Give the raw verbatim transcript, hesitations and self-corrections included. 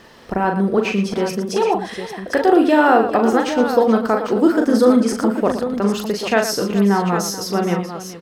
про одну очень интересную тему, которую я обозначила условно как выход из зоны дискомфорта, потому что сейчас времена у нас с вами